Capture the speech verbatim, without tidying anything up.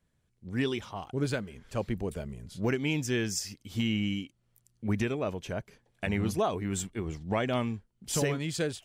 really hot. What does that mean? Tell people what that means. What it means is he, we did a level check, and mm-hmm. he was low. He was, it was right on. So same. When he says